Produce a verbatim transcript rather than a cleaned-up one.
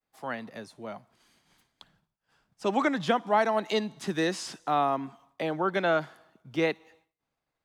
friend as well. So we're going to jump right on into this, um, and we're going to get